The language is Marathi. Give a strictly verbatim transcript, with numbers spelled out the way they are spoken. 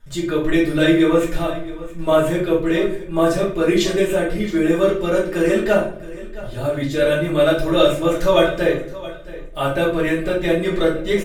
ची कपडे धुलाई व्यवस्था माझे कपडे माझ्या परिषदेसाठी वेळेवर परत करेल का, या विचाराने मला थोडं अस्वस्थ वाटतंय. आतापर्यंत त्यांनी प्रत्येक